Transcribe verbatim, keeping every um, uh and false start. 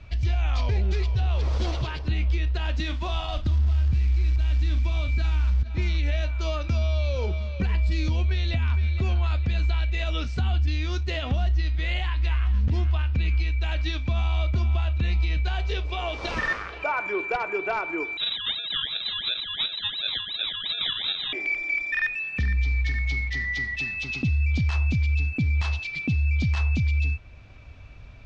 O Patrick tá de volta, o Patrick tá de volta e retornou pra te humilhar com a Pesadelo Sound e o terror de B H. O Patrick tá de volta, o Patrick tá de volta. w w w